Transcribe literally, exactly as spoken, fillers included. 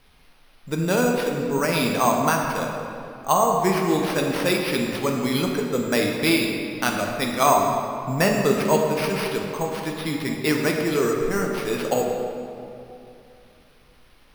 The nerves and brain are matter. Our visual sensations when we look at them may be, and I think are, members of the system constituting irregular appearances of